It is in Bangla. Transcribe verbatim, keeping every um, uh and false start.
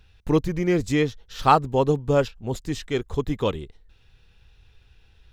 প্রতিদিনের যে সাত বদঅভ্যাস মস্তিষ্কের ক্ষতি করে